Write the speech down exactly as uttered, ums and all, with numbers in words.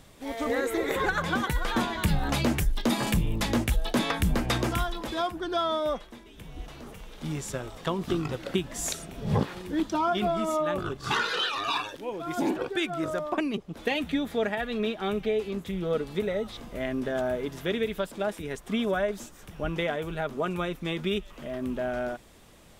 He is uh, counting the pigs in his language. Whoa, this is the pig, it's a bunny. Thank you for having me, Anke, into your village. And uh, it is very, very first class. He has three wives. One day I will have one wife maybe. And uh,